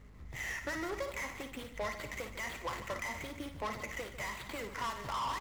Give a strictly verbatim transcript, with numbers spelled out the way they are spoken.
Removing S C P four six eight dash one from S C P four six eight dash two causes all